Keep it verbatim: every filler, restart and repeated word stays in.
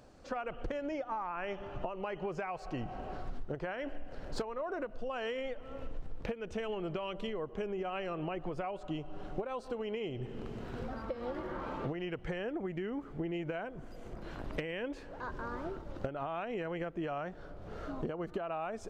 try to pin the eye on Mike Wazowski, okay? So in order to play pin the tail on the donkey or pin the eye on Mike Wazowski, what else do we need? A pin. We need a pin, we do, we need that. And? An eye. An eye, yeah, we got the eye. Yeah, we've got eyes.